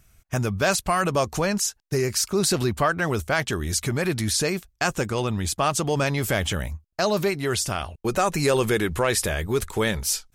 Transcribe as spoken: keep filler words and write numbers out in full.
And the best part about Quince, they exclusively partner with factories committed to safe, ethical, and responsible manufacturing. Elevate your style without the elevated price tag with Quince.